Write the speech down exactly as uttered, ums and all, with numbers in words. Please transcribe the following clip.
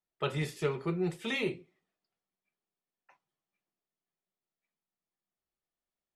but he still couldn't flee.